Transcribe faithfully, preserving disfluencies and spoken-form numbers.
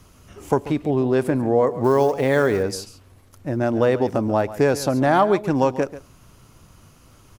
for people who live in rural areas and then label them like this. So now we can look at